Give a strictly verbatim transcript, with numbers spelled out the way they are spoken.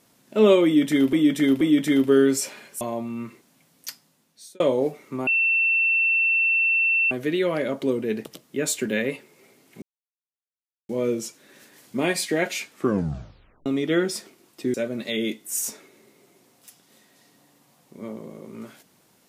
Hello YouTube, YouTube, YouTubers. Um, so, my, my video I uploaded yesterday was my stretch from millimeters to seven eighths. Um,